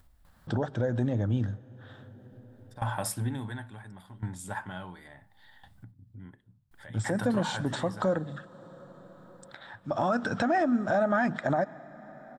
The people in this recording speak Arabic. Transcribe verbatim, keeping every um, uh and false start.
تروح تلاقي الدنيا جميله. صح، اصل بيني وبينك الواحد مخنوق من الزحمه قوي يعني. م- في اي بس انت حته تروح مش هتلاقي زحمه. بتفكر. اه، ت- تمام، انا معاك، انا عايز